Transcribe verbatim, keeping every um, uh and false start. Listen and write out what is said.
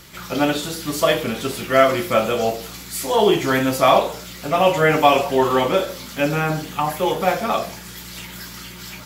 And then it's just the siphon, it's just a gravity fed that will slowly drain this out. And then I'll drain about a quarter of it, and then I'll fill it back up.